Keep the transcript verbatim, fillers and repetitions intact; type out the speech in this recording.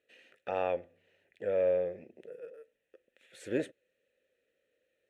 A e, svým